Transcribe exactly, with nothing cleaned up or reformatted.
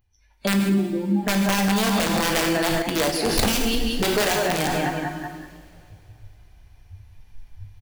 En Tanzania, con la dinastía Sufi de Corazón.